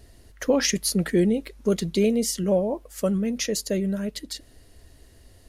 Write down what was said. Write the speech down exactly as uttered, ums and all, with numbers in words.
Torschützenkönig wurde Denis Law von Manchester United.